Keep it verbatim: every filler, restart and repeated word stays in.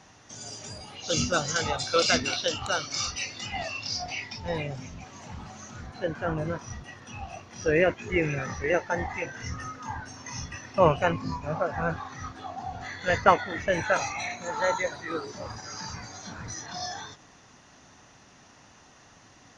肾脏和两颗代表肾脏，哎，肾脏的那水要净啊，水要干净。哦，干，然后他来照顾肾脏，那这边就。